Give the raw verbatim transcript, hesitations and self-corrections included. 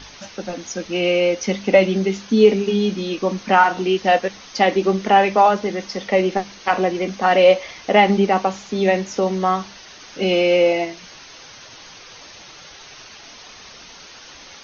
penso che cercherei di investirli, di comprarli, cioè, per, cioè di comprare cose per cercare di farla diventare rendita passiva, insomma. E